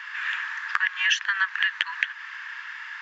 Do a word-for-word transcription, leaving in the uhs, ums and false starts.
Конечно, наплетут.